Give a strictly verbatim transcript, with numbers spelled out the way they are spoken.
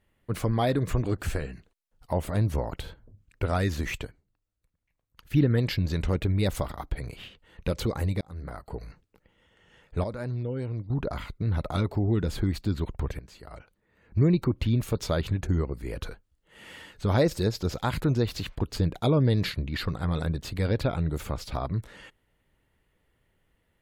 und Vermeidung von Rückfällen. Auf ein Wort. Drei Süchte. Viele Menschen sind heute mehrfach abhängig. Dazu einige Anmerkungen. Laut einem neueren Gutachten hat Alkohol das höchste Suchtpotenzial. Nur Nikotin verzeichnet höhere Werte. So heißt es, dass achtundsechzig Prozent aller Menschen, die schon einmal eine Zigarette angefasst haben,